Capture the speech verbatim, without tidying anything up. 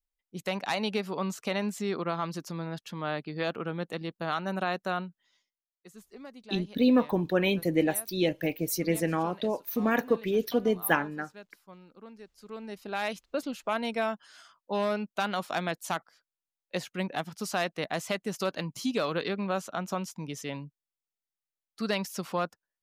Ich denke, einige von uns kennen sie oder haben sie zumindest schon mal gehört oder miterlebt bei anderen Reitern. Il primo componente della stirpe che si rese noto fu Marco Pietro de Zanna. Es wird von Runde zu Runde vielleicht ein bisschen spanniger und dann auf einmal zack, es springt einfach zur Seite, als hätte es dort einen Tiger oder irgendwas ansonsten gesehen. Du denkst sofort,